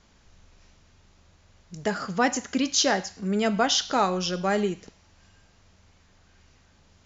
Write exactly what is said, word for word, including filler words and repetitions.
да хватит кричать у меня башка уже болит